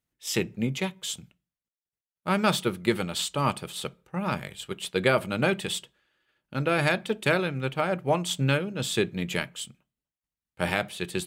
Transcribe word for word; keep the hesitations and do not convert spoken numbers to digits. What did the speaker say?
Sidney Jackson. I must have given a start of surprise, which the governor noticed, and I had to tell him that I had once known a Sidney Jackson. Perhaps it is